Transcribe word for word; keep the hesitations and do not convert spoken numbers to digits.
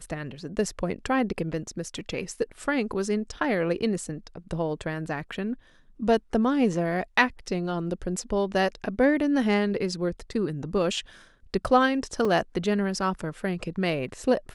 Standers at this point tried to convince Mister Chase that Frank was entirely innocent of the whole transaction, but the miser, acting on the principle that a bird in the hand is worth two in the bush, declined to let the generous offer Frank had made slip